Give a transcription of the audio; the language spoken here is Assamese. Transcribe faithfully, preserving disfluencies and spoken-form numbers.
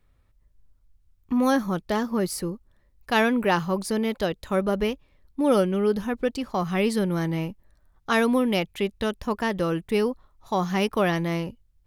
মই হতাশ হৈছোঁ কাৰণ গ্ৰাহকজনে তথ্যৰ বাবে মোৰ অনুৰোধৰ প্ৰতি সঁহাৰি জনোৱা নাই আৰু মোৰ নেতৃত্বত থকা দলটোৱেও সহায় কৰা নাই।